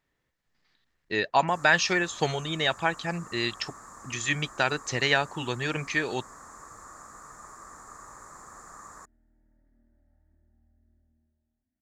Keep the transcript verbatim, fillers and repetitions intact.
Ee, ama ben şöyle somonu yine yaparken e, çok cüzi miktarda tereyağı kullanıyorum ki o